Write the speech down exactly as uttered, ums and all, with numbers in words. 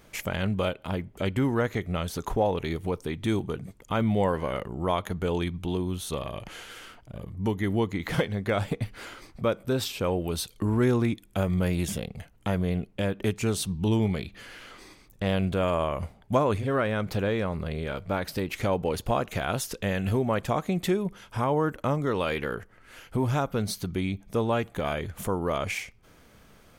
fan, but I, I do recognize the quality of what they do, but I'm more of a rockabilly, blues, uh, uh, boogie-woogie kind of guy. But this show was really amazing. I mean, it, it just blew me. And, uh, well, here I am today on the uh, Backstage Cowboys podcast, and who am I talking to? Howard Ungerleider, who happens to be the light guy for Rush.